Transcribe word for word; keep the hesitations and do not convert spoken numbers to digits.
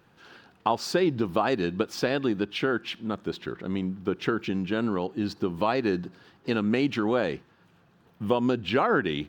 I'll say divided, but sadly the church, not this church, I mean the church in general, is divided in a major way. The majority